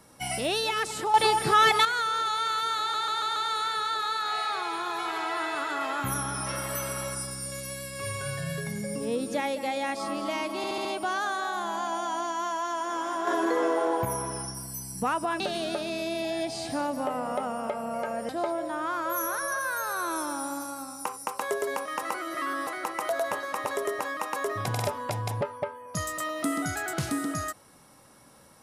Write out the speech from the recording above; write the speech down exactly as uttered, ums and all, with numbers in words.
এই আসর খানা এই জায়গায় আসিলে গেবা বাবা সবার সোনা